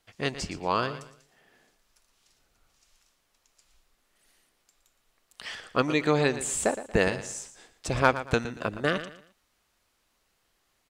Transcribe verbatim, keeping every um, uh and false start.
and T Y. I'm going to go ahead and set this to have them a match